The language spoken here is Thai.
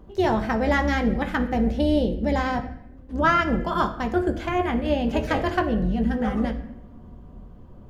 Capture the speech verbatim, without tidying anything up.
เกี่ยวค่ะเวลางานหนูก็ทำเต็มที่เวลาว่างหนูก็ออกไปก็คือแค่นั้นเองใครๆก็ทำอย่างนี้กันทั้งนั้นน่ะ